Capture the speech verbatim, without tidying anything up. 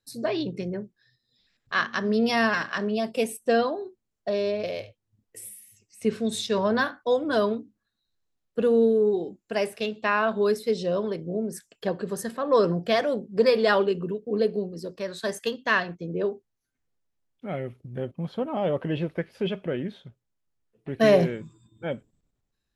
isso daí, entendeu? A, a minha, a minha questão é se funciona ou não para esquentar arroz, feijão, legumes, que é o que você falou. Eu não quero grelhar o, legru, o legumes, eu quero só esquentar, entendeu? Ah, eu- deve funcionar. Eu acredito até que seja para isso, É, porque, né,